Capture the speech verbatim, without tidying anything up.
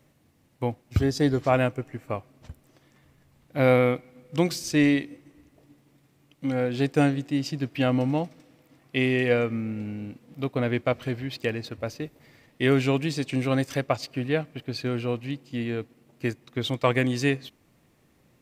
Bon, je vais essayer de parler un peu plus fort. Euh, donc, c'est, euh, j'ai été invité ici depuis un moment, et euh, donc on n'avait pas prévu ce qui allait se passer. Et aujourd'hui, c'est une journée très particulière, puisque c'est aujourd'hui qui, euh, que sont organisées